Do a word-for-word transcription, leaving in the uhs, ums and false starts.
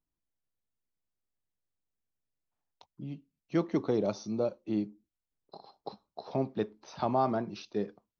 Y- Yok yok, hayır, aslında e, k- k- komple tamamen işte